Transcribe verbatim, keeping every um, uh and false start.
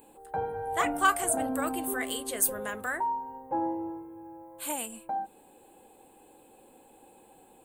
That clock has been broken for ages, remember? Hey.